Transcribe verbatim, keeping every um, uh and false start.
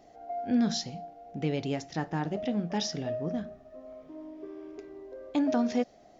No sé, deberías tratar de preguntárselo al Buda. Entonces